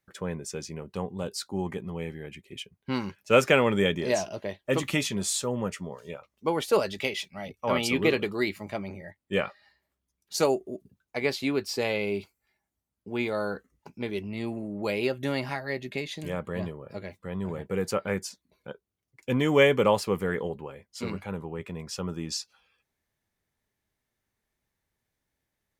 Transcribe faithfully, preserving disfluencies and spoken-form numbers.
Twain that says, you know, don't let school get in the way of your education. Hmm. So that's kind of one of the ideas. Yeah. Okay. Education but, is so much more. Yeah. But we're still education, right? Oh, I mean, absolutely. You get a degree from coming here. Yeah. So I guess you would say we are maybe a new way of doing higher education. Yeah. Brand yeah. new way. Okay. Brand new okay. way. But it's a, it's a new way, but also a very old way. So mm. we're kind of awakening some of these